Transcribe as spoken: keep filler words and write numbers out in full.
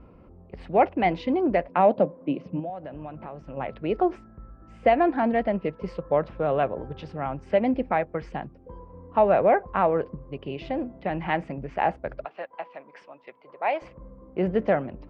It's worth mentioning that out of these more than one thousand light vehicles, seven hundred fifty support fuel level, which is around seventy-five percent. However, our dedication to enhancing this aspect of F M X one fifty device is determined.